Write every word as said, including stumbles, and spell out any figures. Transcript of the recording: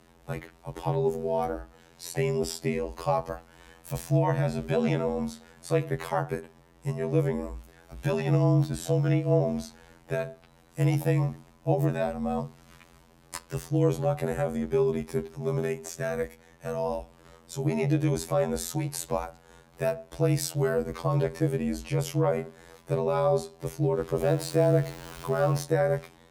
like a puddle of water, stainless steel, copper. If a floor has a billion ohms, it's like the carpet in your living room. A billion ohms is so many ohms that anything over that amount, the floor is not going to have the ability to eliminate static at all. So what we need to do is find the sweet spot, that place where the conductivity is just right, that allows the floor to prevent static, ground static,